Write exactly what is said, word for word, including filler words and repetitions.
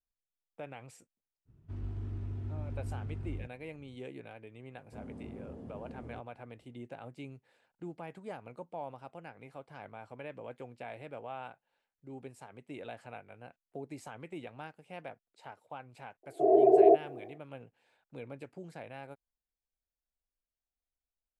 แต่หนังสเออแต่สามมิติอันนั้นก็ยังมีเยอะอยู่นะเดี๋ยวนี้มีหนังสามมิติเยอะแบบว่าทำเป็นเอามาทำเป็นทีดีแต่เอาจริงดูไปทุกอย่างมันก็ปลอมอะครับเพราะหนังที่เขาถ่ายมาเขาไม่ได้แบบว่าจงใจให้แบบว่าดูเป็นสามมิติอะไรขนาดนั้นอะปกติสามมิติอย่างมากก็แค่แบบฉากควันฉากกระสุนยิงใส่หน้าเหมือนที่มันมันเหมือนมันจะพุ่งใส่หน้าก็